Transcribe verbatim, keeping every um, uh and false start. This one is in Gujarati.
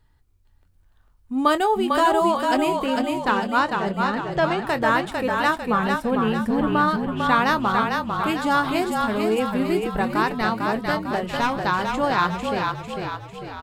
મનોવિકારો અને તેની સારવાર દરમિયાન તમે કદાચ કેટલાક માણસોને ઘરમાં, શાળામાં કે જાહેર સ્થળોએ વિવિધ પ્રકારના વર્તન દર્શાવતા જોયા હશે.